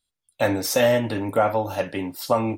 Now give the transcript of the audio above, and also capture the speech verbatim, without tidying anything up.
And the sand and gravel had been flung